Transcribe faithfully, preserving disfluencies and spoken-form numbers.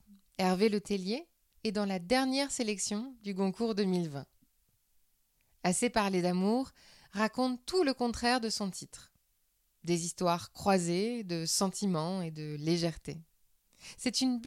Hervé Letellier est dans la dernière sélection du Goncourt deux mille vingt. Assez parler d'amour raconte tout le contraire de son titre. Des histoires croisées de sentiments et de légèreté. C'est une